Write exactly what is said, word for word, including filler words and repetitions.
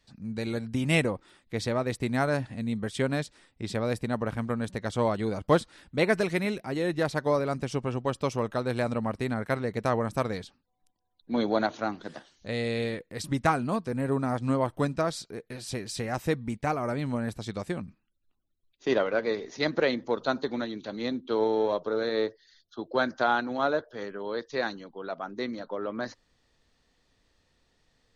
del dinero que se va a destinar en inversiones y se va a destinar, por ejemplo, en este caso, ayudas. Pues Begues del Genil ayer ya sacó adelante sus presupuestos, su alcalde es Leandro Martín. Alcalde, ¿qué tal? Buenas tardes. Muy buena, Fran, ¿qué tal? Eh, es vital, ¿no? Tener unas nuevas cuentas eh, se, se hace vital ahora mismo en esta situación. Sí, la verdad que siempre es importante que un ayuntamiento apruebe sus cuentas anuales, pero este año, con la pandemia, con los meses